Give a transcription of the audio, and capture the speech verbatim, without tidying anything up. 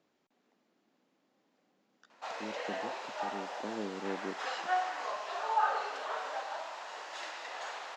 вертолет который упал в роблоксе.